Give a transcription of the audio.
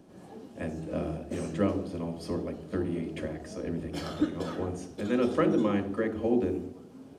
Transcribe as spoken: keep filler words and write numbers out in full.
and uh, you know, drums and all sort of like thirty-eight tracks, so everything happening all at once. And then a friend of mine, Greg Holden,